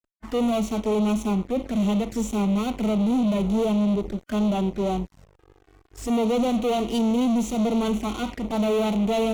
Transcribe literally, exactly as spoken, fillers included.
satu nol satu lima Sampit terhadap sesama, terlebih bagi yang membutuhkan bantuan. Semoga bantuan ini bisa bermanfaat kepada warga yang